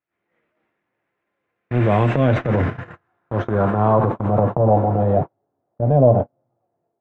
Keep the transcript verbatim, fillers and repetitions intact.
Hyvä on taistelu. Tosiaan nämä autot numero kolmonen ja, ja nelonen.